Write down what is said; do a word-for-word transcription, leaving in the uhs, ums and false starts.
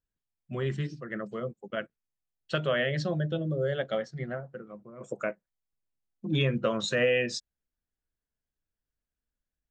Muy difícil porque no puedo enfocar. O sea, todavía en ese momento no me duele la cabeza ni nada, pero no puedo enfocar. Y entonces,